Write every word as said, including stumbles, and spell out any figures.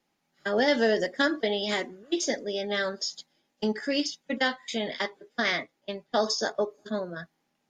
However, the company had recently announced increased production at the plant in Tulsa, Oklahoma.